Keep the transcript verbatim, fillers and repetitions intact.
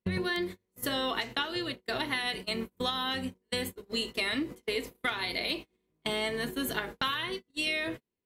Everyone, so I thought we would go ahead and vlog this weekend. Today's Friday, and this is our five-year